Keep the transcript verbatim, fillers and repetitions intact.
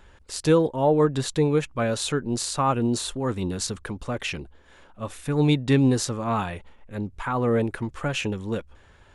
Still, all were distinguished by a certain sodden swarthiness of complexion, a filmy dimness of eye, and pallor and compression of lip.